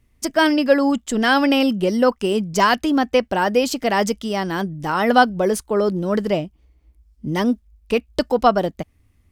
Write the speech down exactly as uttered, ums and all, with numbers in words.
ರಾಜಕಾರಣಿಗಳು ಚುನಾವಣೆಲ್ ಗೆಲ್ಲೋಕೆ ಜಾತಿ ಮತ್ತೆ ಪ್ರಾದೇಶಿಕ ರಾಜಕೀಯನ ದಾಳವಾಗ್ ಬಳಸ್ಕೊಳೋದ್ ನೋಡುದ್ರೆ ನಂಗ್ ಕೆಟ್ಟ್ ಕೋಪ ಬರತ್ತೆ.